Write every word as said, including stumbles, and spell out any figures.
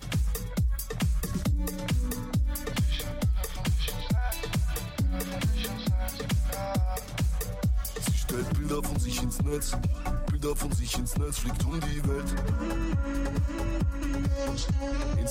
Sie stellt Bilder von sich ins Netz, Bilder von sich ins Netz, fliegt um die Welt.